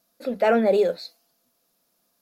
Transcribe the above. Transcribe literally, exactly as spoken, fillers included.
resultaron heridos.